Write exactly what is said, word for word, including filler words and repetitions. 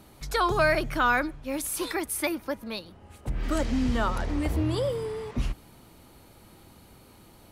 Don't worry, Carm. Your secret's safe with me. But not with me.